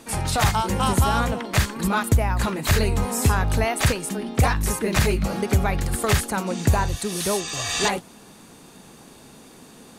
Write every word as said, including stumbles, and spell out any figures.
Chocolate designer, my style come in flavors. High class taste, but you got to spend paper. Lick it right the first time, or you gotta do it over. Like